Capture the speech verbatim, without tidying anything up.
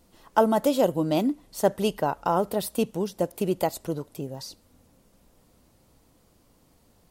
El mateix argument s'aplica a altres tipus d'activitats productives.